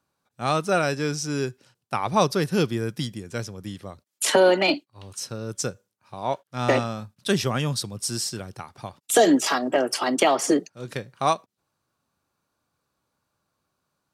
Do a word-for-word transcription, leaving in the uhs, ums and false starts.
然后再来就是打炮最特别的地点在什么地方？车内。哦，车震。好，那最喜欢用什么姿势来打炮？正常的传教士。 OK， 好。